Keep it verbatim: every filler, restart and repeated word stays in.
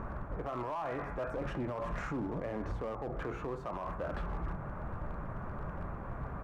if I'm right, that's actually not true, and so I hope to show some of that.